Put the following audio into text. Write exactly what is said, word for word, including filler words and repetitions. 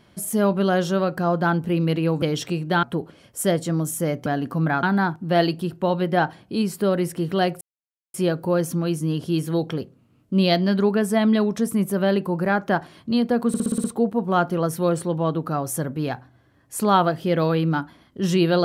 se obeležava kao dan primirja u teških datu. Sećamo se velikom rata, velikih pobjeda i istorijskih lekcija koje smo iz njih izvukli. Nijedna druga zemlja, učesnica velikog rata, nije tako skupo platila svoju slobodu kao Srbija. Slava herojima, živela